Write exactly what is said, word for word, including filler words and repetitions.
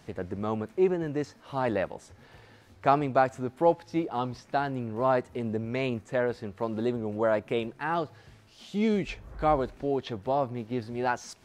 it at the moment, even in these high levels. Coming back to the property, I'm standing right in the main terrace in front of the living room where I came out. Huge covered porch above me gives me that